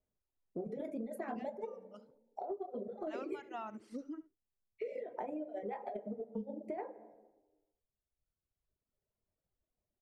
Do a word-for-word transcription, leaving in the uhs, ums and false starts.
ودولت الناس عامة. بجد والله. اه انا اول والله. مرة اعرف. ايوه لا هو ممتع.